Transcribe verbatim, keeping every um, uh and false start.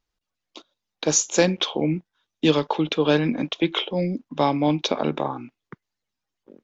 Das Zentrum ihrer kulturellen Entwicklung war Monte Albán.